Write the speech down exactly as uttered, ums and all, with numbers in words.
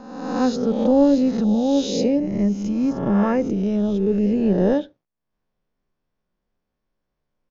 Woansdeitemoarn sin en tiid om mei te gean as begelieder.